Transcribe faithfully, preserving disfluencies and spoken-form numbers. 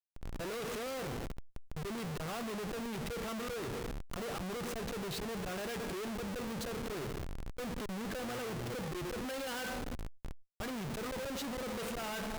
Hello sir, गेली दहा मिनिटं मी इथे थांबलोय आणि अमृतसरच्या दिशेने जाणाऱ्या ट्रेन बद्दल विचारतोय, पण तुम्ही काय मला उत्तर देतच नाही आहात आणि इतर लोकांशी बोलत बसला आहात.